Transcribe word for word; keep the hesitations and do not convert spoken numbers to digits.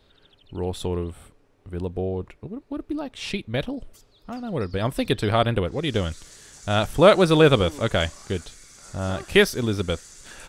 raw sort of villa board. Would, would it be like sheet metal? I don't know what it'd be. I'm thinking too hard into it. What are you doing? Uh, flirt with Elizabeth. Okay, good. Uh, kiss Elizabeth.